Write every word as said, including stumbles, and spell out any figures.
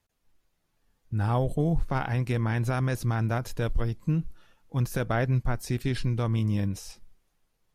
Nauru war ein gemeinsames Mandat der Briten und der beiden pazifischen Dominions.